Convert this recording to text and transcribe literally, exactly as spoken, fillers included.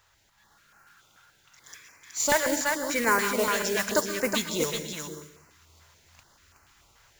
Салют, финал Евровидения. Кто победил?